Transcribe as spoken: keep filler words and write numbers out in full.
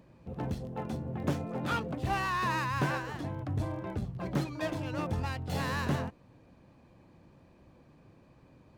I'm tired of you messing up my time.